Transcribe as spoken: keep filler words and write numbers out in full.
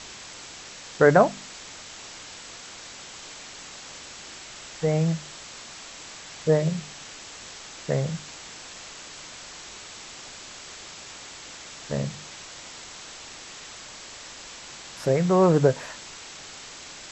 Perdão? Sim, sim, sim, sim. Sem dúvida.